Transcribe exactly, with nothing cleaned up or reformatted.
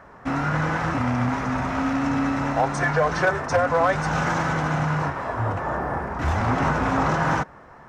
Onto junction, turn right.